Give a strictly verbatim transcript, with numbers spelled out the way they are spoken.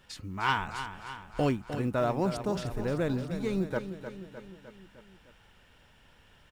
Es más, hoy, treinta de agosto, se celebra el Día Internacional.